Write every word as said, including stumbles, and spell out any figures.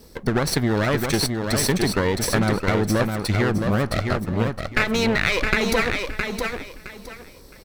the rest of your life just disintegrates, and I, I would love to hear more about that from you. I mean, I, I don't, I, I don't.